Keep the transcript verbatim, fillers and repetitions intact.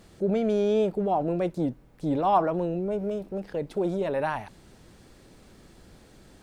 กูไม่มีกูบอกมึงไปกี่กี่รอบแล้วมึงไม่ไม่ไม่เคยช่วยเหี้ยอะไรได้อะ